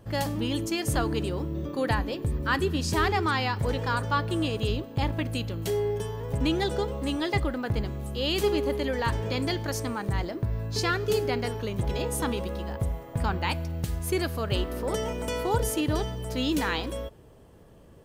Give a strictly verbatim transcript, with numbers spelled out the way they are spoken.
Wheelchair സൗകര്യവും കൂടാതെ അതിവിശാലമായ ഒരു കാർ പാർക്കിംഗ് ഏരിയയും ഏർപ്പെടുത്തിയിട്ടുണ്ട്. നിങ്ങൾക്കും നിങ്ങളുടെ കുടുംബത്തിനും ഏത് വിധത്തിലുള്ള ഡെന്റൽ പ്രശ്നം വന്നാലും ശാന്തി ഡെന്റൽ ക്ലിനിക്കിനെ സമീപിക്കുക. Contact zero four eight four four zero three nine